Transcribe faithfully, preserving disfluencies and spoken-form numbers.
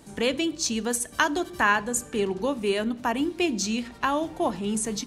preventivas adotadas pelo governo para impedir a ocorrência de